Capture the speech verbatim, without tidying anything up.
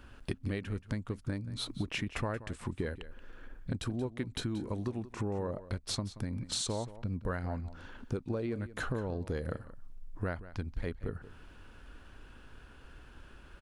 It made her think of things which she tried to forget, and to look into a little drawer at something soft and brown that lay in a curl there, wrapped in paper.